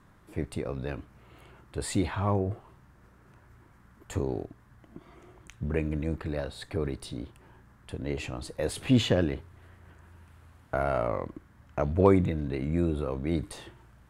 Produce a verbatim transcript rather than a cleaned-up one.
fifty of them, to see how to bring nuclear security to nations, especially uh, avoiding the use of it